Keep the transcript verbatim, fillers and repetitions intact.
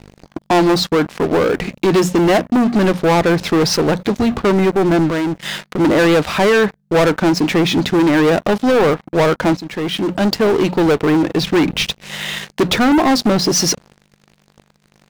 almost word for word. It is the net movement of water through a selectively permeable membrane from an area of higher water concentration to an area of lower water concentration until equilibrium is reached. The term osmosis is